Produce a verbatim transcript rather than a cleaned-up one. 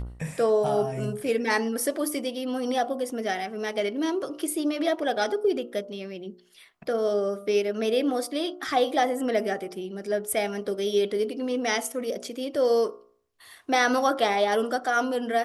तो हाँ ये- फिर मैम मुझसे पूछती थी कि मोहिनी आपको किस में जाना है, फिर मैं कहती थी मैम किसी में भी आप लगा दो, कोई दिक्कत नहीं है मेरी। तो फिर मेरे मोस्टली हाई क्लासेस में लग जाती थी, मतलब सेवन्थ हो गई, एट हो गई, क्योंकि मेरी मैथ्स थोड़ी अच्छी थी। तो मैमों का क्या है यार, उनका काम मिल रहा है।